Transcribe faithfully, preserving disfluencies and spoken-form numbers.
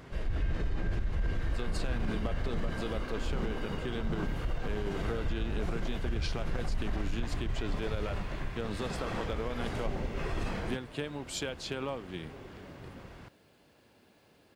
cenny, bardzo, bardzo wartościowy. Ten kilim był w rodzinie, w rodzinie takiej szlacheckiej, gruzińskiej przez wiele lat i on został podarowany jako wielkiemu przyjacielowi